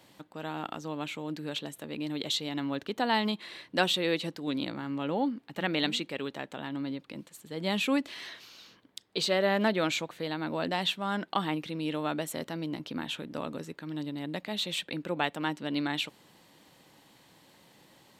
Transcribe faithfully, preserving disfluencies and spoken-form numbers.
Akkor az olvasó dühös lesz a végén, hogy esélye nem volt kitalálni, de az se jó, hogyha túl nyilvánvaló. Hát remélem sikerült eltalálnom egyébként ezt az egyensúlyt. És erre nagyon sokféle megoldás van. Ahány krimiíróval beszéltem, mindenki máshogy dolgozik, ami nagyon érdekes, és én próbáltam átvenni mások